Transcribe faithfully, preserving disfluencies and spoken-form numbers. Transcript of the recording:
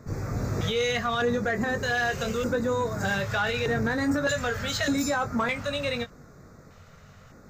ये हमारे जो बैठे हैं तंदूर पे जो कारीगर है, मैंने इनसे पहले परमिशन ली कि आप माइंड तो नहीं करेंगे।